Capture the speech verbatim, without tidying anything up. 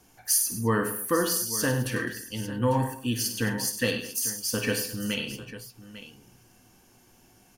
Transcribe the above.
were first centered in northeastern states such as Maine.